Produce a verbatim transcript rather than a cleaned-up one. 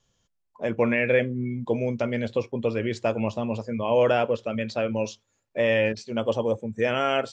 el poner en común también estos puntos de vista, como estamos haciendo ahora, pues también sabemos eh, si una cosa puede funcionar,